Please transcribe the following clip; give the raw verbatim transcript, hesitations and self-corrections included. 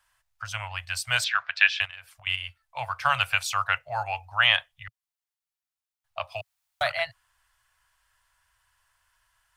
presumably dismiss your petition if we overturn the Fifth Circuit, or will grant you uphold. Right, and